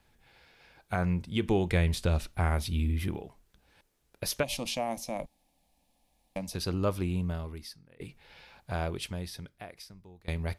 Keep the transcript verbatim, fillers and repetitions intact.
and your board game stuff as usual. A special shout out, sent us a lovely email recently, uh, which made some excellent board game recommendations.